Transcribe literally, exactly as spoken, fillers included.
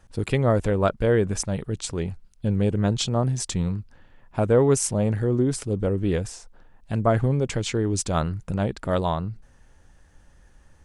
So King Arthur let bury this knight richly, and made a mention on his tomb how there was slain Herluce le Bervius, and by whom the treachery was done, the knight Garlon.